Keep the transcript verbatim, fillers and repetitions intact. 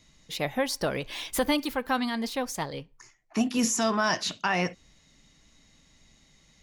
share her story. So thank you for coming on the show, Sally. Thank you so much. I